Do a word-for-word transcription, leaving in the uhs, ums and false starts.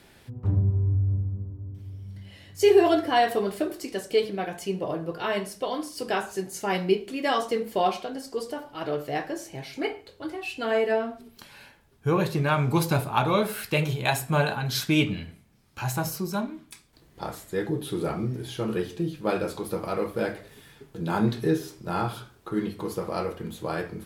Sie hören K R fünfundfünfzig, das Kirchenmagazin bei Oldenburg eins. Bei uns zu Gast sind zwei Mitglieder aus dem Vorstand des Gustav Adolf Werkes, Herr Schmidt und Herr Schneider. Höre ich den Namen Gustav Adolf, denke ich erstmal an Schweden. Passt das zusammen? Passt sehr gut zusammen, ist schon richtig, weil das Gustav Adolf Werk benannt ist nach König Gustav Adolf der Zweite.